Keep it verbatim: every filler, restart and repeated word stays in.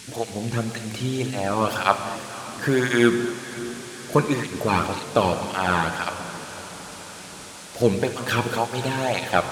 ผมผมทำเต็มที่แล้วอะครับ คือคนอื่นกว่าเขาจะตอบมาอะครับ ผมไปบังคับเขาไม่ได้อะครับ